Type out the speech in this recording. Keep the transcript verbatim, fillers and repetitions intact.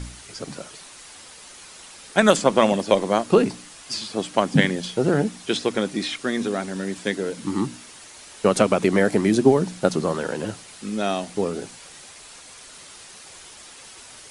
sometimes. I know something I want to talk about. Please. This is so spontaneous. That's all right. Just looking at these screens around here made me think of it. Mm-hmm. You want to talk about the American Music Awards? That's what's on there right now. No. What was it?